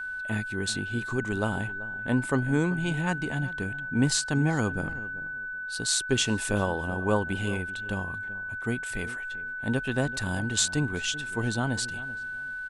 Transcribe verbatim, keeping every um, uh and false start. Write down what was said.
accuracy he could rely, and from whom he had the anecdote, Mister Marrowbone. Suspicion fell on a well-behaved dog, a great favorite, and up to that time distinguished for his honesty.